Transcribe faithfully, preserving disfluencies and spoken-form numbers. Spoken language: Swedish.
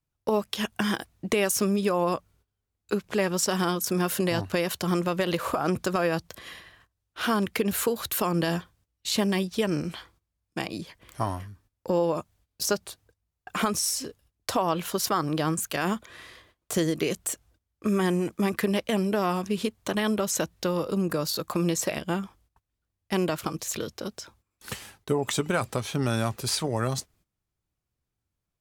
Och det som jag upplever så här, som jag har funderat ja. på i efterhand, var väldigt skönt. Det var ju att han kunde fortfarande känna igen mig. Ja. Och så att hans tal försvann ganska tidigt. Men man kunde ändå, vi hittade ändå sätt att umgås och kommunicera ända fram till slutet. Du har också berättat för mig att det svåraste